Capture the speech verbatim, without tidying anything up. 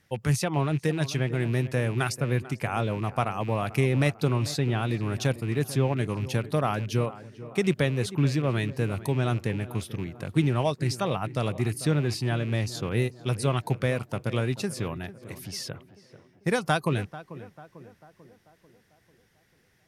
O pensiamo a un'antenna, ci vengono in mente un'asta verticale o una parabola che emettono il segnale in una certa direzione con un certo raggio che dipende esclusivamente da come l'antenna è costruita. Quindi una volta installata, la direzione del segnale emesso e la zona coperta per la ricezione è fissa. In realtà con le